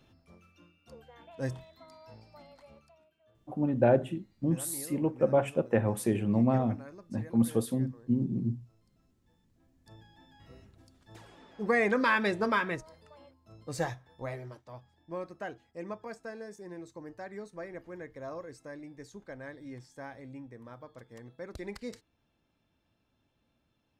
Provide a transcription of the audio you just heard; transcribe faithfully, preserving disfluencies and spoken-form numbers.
Uma comunidade num silo para baixo da terra, ou seja, numa, né, como se fosse un, un, un... Güey, no mames, no mames. O sea, güey, me mató. Bueno, total, el mapa está en, las, en los comentarios. Vayan y apoyen al creador. Está el link de su canal y está el link de mapa para que vean. Pero tienen que